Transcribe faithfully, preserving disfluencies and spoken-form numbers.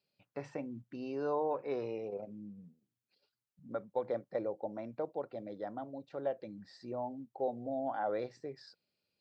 Este sentido, em, me porque te lo comento porque me llama mucho la atención cómo a veces